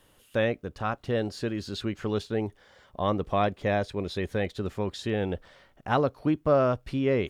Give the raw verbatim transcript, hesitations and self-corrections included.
thank the top ten cities this week for listening on the podcast. I want to say thanks to the folks in Aliquippa, P A,